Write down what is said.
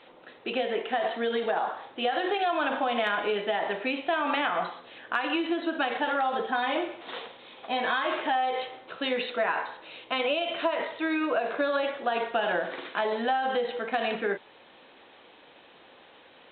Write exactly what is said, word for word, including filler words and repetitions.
because it cuts really well. The other thing I want to point out is that the Freestyle Mouse, I use this with my cutter all the time, and I cut clear scraps. And it cuts through acrylic like butter. I love this for cutting through.